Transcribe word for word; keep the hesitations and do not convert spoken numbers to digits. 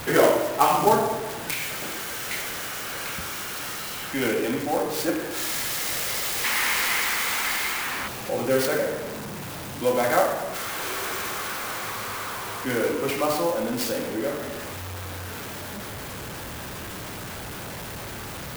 Here we go. Out and forth. Good. In and forth. Sip. Hold it there a second. Blow back out. Good. Push muscle and then sing. Here we go.